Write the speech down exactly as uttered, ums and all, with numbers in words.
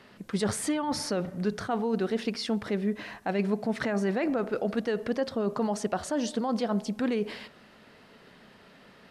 plusieurs séances de travaux, de réflexion prévues avec vos confrères évêques. On peut peut-être commencer par ça, justement, dire un petit peu les...